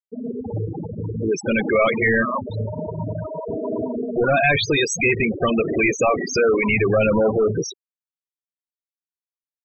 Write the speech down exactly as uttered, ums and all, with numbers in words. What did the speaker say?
I'm just gonna go out here. We're not actually escaping from the police officer. We need to run him over.